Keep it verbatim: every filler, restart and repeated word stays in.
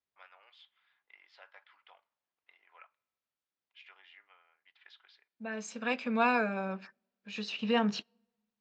permanence et ça attaque tout le temps et voilà. Je te résume, heu, vite fait ce que c'est. Bah, c'est vrai que moi, heu, je suivais un petit